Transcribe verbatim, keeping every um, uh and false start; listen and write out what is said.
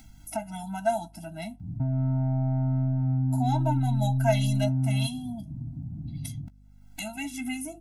Instagram uma da outra, né? Como a Momoca ainda tem... Eu vejo de vez em